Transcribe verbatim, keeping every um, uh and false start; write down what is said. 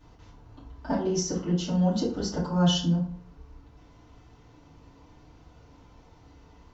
алиса, включи мультик простоквашино